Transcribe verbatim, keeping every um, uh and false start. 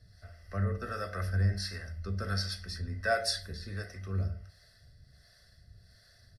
Per ordre de preferència, totes les especialitats que siga titular.